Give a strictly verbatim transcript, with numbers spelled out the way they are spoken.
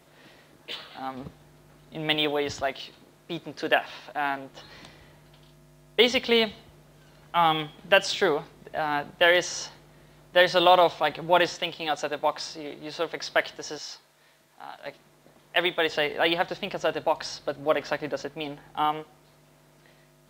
um, in many ways like beaten to death. And basically, um, that's true. Uh, there is there's a lot of like what is thinking outside the box. You, you sort of expect this is uh, like everybody say like, you have to think outside the box, but what exactly does it mean? Um,